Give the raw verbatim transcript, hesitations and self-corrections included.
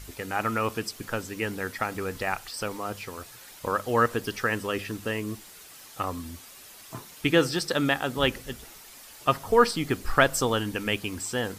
Again, I don't know if it's because, again, they're trying to adapt so much, or or, or if it's a translation thing. Um, because just, ima- like, of course you could pretzel it into making sense,